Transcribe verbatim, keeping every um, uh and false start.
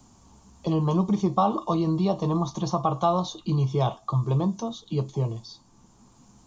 En el menú principal hoy en día tenemos tres apartados: Iniciar, Complementos y Opciones.